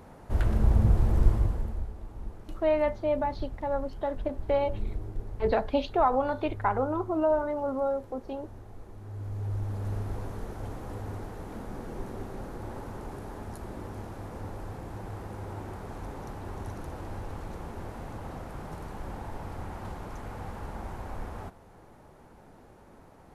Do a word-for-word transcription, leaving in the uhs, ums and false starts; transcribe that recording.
হয়ে গেছে, বা শিক্ষা ব্যবস্থার ক্ষেত্রে যথেষ্ট অবনতির কারণও হলো আমি বলবো কোচিং।